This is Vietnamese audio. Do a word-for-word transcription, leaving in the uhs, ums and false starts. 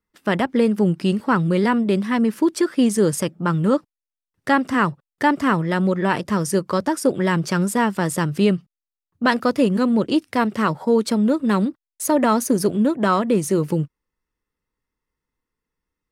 và đắp lên vùng kín khoảng mười lăm đến hai mươi phút trước khi rửa sạch bằng nước. Cam thảo. Cam thảo là một loại thảo dược có tác dụng làm trắng da và giảm viêm. Bạn có thể ngâm một ít cam thảo khô trong nước nóng, sau đó sử dụng nước đó để rửa vùng.